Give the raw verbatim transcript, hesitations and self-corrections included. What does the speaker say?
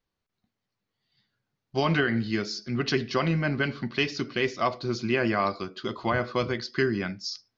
Wandering years, in which a journeyman went from place to place after his Lehrjahre to acquire further experience.